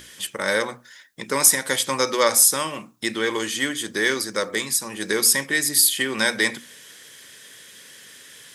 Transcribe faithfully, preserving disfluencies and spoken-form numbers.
para ela. Então, assim, a questão da doação e do elogio de Deus e da bênção de Deus sempre existiu, né, dentro